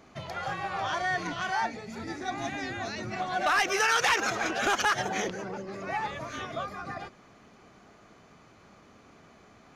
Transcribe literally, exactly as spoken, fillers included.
ভাই ভিতরে ওদের